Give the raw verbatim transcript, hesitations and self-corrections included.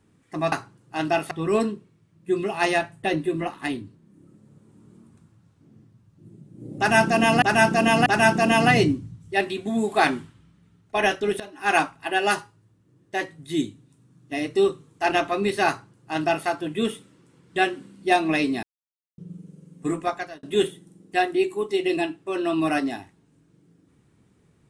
teman-teman, antara turun jumlah ayat dan jumlah ain. Tanda-tanda tanda-tanda tanda-tanda lain yang dibubuhkan pada tulisan Arab adalah tajji, yaitu tanda pemisah antara satu juz dan yang lainnya, berupa kata juz dan diikuti dengan penomorannya.